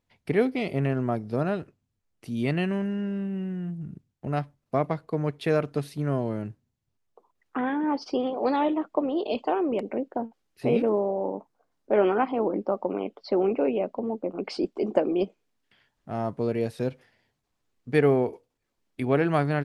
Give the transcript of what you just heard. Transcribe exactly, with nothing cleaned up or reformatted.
Creo que en el McDonald's tienen un... unas papas como cheddar tocino, weón. Ah, sí, una vez las comí, estaban bien ricas, ¿Sí? pero, pero no las he vuelto a comer. Según yo ya como que no existen también. Ah, podría ser. Pero igual el McDonald's